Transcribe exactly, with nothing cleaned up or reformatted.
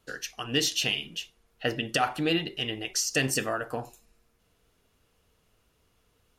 research on this change has been documented in an extensive article.